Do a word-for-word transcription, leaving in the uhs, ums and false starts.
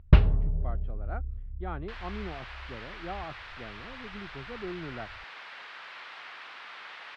küçük parçalara, yani amino asitlere, yağ asitlerine ve glikoza bölünürler.